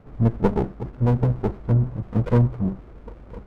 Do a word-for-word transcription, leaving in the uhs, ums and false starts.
مثل أوتوميشن سيستم and control tools.